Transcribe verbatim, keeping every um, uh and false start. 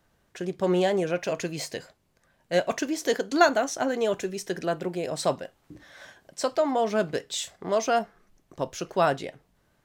czyli pomijanie rzeczy oczywistych. Oczywistych dla nas, ale nieoczywistych dla drugiej osoby. Co to może być? Może po przykładzie.